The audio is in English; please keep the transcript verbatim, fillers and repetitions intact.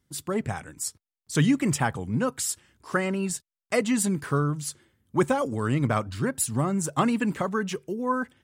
spray patterns, so you can tackle nooks, crannies, edges, and curves without worrying about drips, runs, uneven coverage, or